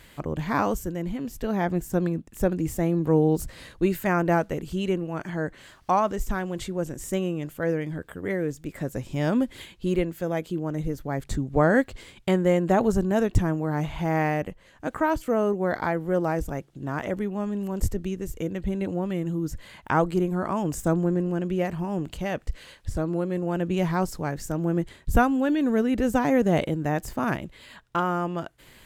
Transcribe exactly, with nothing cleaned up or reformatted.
modeled house, and then him still having some some of these same rules. We found out that he didn't want her all this time when she wasn't singing and furthering her career. It was because of him. He didn't feel like he wanted his wife to work. And then that was another time where I had a crossroad where I realized, like, not every woman wants to be this independent woman who's out getting her own. Some women want to be at home kept. Some women want to be a housewife. Some women, some women really desire that, and that's fine. Um,